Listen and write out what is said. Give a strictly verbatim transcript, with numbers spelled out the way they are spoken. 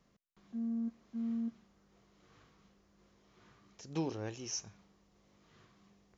ты дура алиса